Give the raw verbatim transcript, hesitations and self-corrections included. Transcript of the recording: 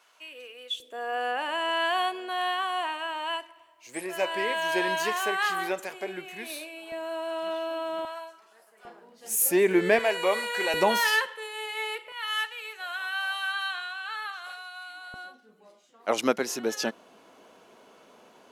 Je vais les zapper, vous allez me dire celle qui vous interpelle le plus. C'est le même album que la danse. Alors je m'appelle Sébastien.